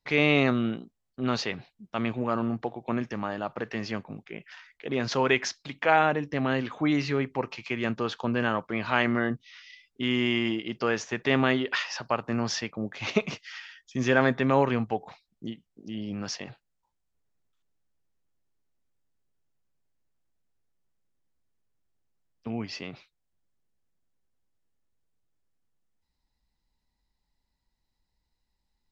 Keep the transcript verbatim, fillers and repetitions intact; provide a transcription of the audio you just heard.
que, mm, no sé, también jugaron un poco con el tema de la pretensión, como que querían sobreexplicar el tema del juicio y por qué querían todos condenar a Oppenheimer y, y todo este tema y ah, esa parte no sé, como que sinceramente me aburrió un poco y, y no sé. Uy, sí.